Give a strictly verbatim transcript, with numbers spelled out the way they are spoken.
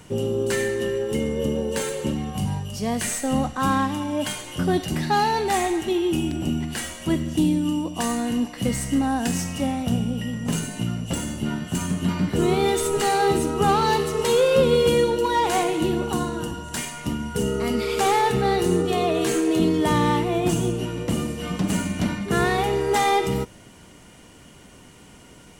Just so I could come and be with you on Christmas Day. Christmas brought me where you are, and heaven gave me life. I let